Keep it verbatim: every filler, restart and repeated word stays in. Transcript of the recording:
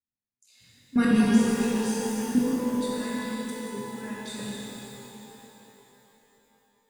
My name is Patricia.